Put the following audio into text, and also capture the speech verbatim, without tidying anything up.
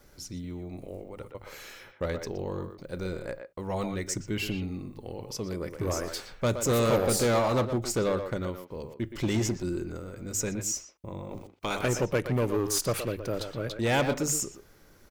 museum or whatever, right? Or at a around an exhibition or something like this. Right. But uh, but there are other books that are kind of uh, replaceable in a in a sense. Uh, but paperback novels, stuff like that, right? Yeah, but this